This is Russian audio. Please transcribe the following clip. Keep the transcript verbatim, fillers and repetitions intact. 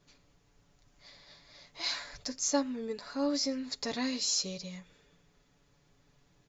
тот самый мюнхгаузен вторая серия